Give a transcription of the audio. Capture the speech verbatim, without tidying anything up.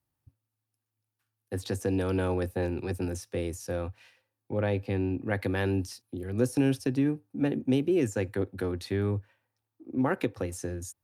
It's just a no-no within within the space. So what I can recommend your listeners to do may maybe is like go go to marketplaces.